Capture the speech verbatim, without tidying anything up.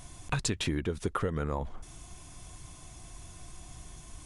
Attitude of the criminal.